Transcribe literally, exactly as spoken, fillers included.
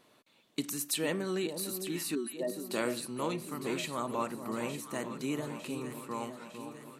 It's extremely suspicious that there's no information about the brains that didn't came from